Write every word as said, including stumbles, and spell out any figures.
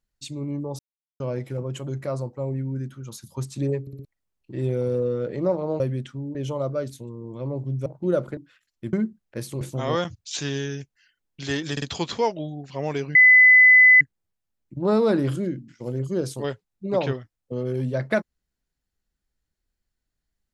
petit monument, genre avec la voiture de Cars en plein Hollywood et tout, genre c'est trop stylé. Et, euh, et non, vraiment, vibe et tout. Les gens là-bas, ils sont vraiment good vibe, cool. Après, et plus, elles sont, ils font Ah genre- ouais, c'est les, les trottoirs ou vraiment les rues? Ouais, ouais, les rues, genre les rues, elles sont Ouais, ok, énormes. ouais. Euh, Il y a quatre